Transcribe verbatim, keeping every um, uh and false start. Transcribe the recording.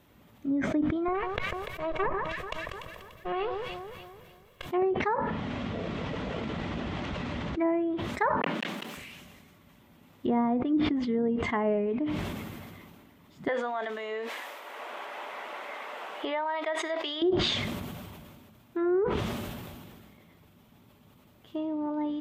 You sleepy now? Wake up? Alright? Noriko? Noriko? Yeah, I think she's really tired. She doesn't want to move. You don't want to go to the beach? Hmm? Okay, well, I